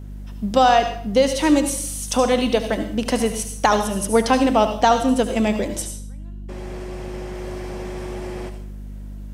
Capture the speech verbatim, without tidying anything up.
But this time it's totally different because it's thousands. We're talking about thousands of immigrants.